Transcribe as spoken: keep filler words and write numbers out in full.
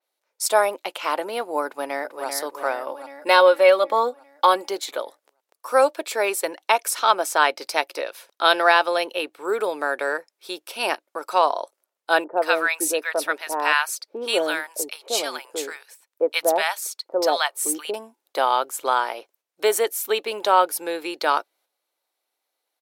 starring Academy Award winner Russell Crowe. Now available on digital. Crowe portrays an ex-homicide detective unraveling a brutal murder he can't recall. Uncovering secrets from his past, he learns a chilling truth. It's best to let sleeping dogs lie. Visit sleeping dogs movie dot com.